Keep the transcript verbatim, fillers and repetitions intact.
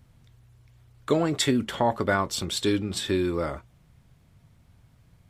going to talk about some students who uh,